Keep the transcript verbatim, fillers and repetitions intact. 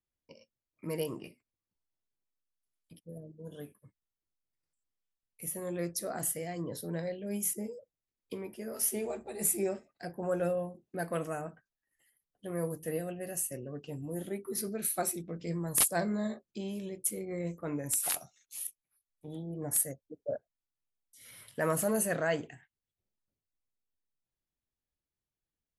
eh, merengue. Y queda muy rico. Ese no lo he hecho hace años. Una vez lo hice y me quedó así igual parecido a como lo me acordaba. Pero me gustaría volver a hacerlo porque es muy rico y súper fácil porque es manzana y leche condensada. Y no sé, la manzana se raya.